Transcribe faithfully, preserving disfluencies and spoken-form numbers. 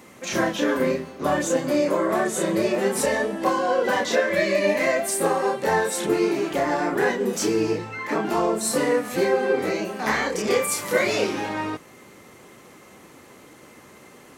Treachery, larceny, or arson, even simple lechery, it's the best we guarantee. Compulsive viewing, and it's free.